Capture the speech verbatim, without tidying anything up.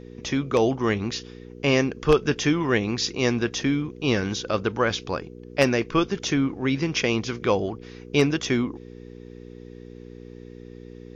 two gold rings and put the two rings in the two ends of the breastplate. And they put the two wreathen chains of gold in the two